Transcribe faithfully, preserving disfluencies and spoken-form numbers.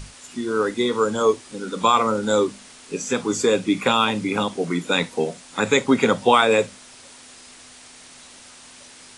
Here, I gave her a note, and at the bottom of the note, it simply said, be kind, be humble, be thankful. I think we can apply that